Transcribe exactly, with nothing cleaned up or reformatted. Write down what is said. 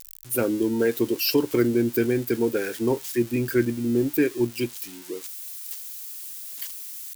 utilizzando un metodo sorprendentemente moderno ed incredibilmente oggettivo.